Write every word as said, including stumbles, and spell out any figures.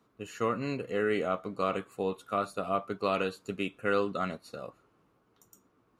The shortened, airy epiglottic folds cause the epiglottis to be curled on itself.